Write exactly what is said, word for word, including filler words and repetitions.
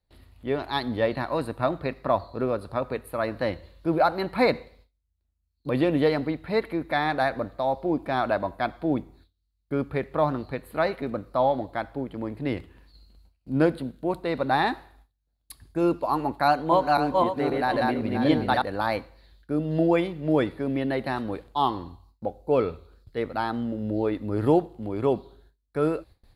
dương anh vậy thà ôi sẽ phóng phết pro rồi sẽ phóng phết sài thế cứ bị ăn miên phết bởi dương này em bị phết cứ ca đại bẩn to pui cao đại bằng cát pui cứ phết pro nằng phết sấy cứ bẩn to bằng cát pui cho mình cái này nơi chụp post tê và đá cứ bọn bằng cát mốt cứ tê và đá để mình nhiên tại để lại cứ muối muối cứ miên đây tham muối ong bọc cồn tê và đá muối muối rúp muối rúp cứ